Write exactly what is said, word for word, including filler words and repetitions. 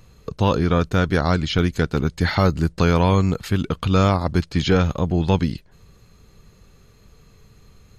طائرة تابعة لشركة الاتحاد للطيران في الإقلاع باتجاه أبو ظبي.